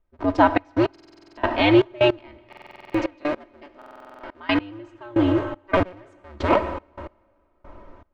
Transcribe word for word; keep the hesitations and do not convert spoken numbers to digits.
Cool Topics Week. Uh, anything and everything to do with it. Uh, my name is Colleen.